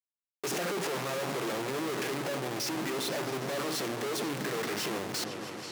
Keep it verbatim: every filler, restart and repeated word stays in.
Está conformada por la unión de treinta municipios agrupados en dos microrregiones.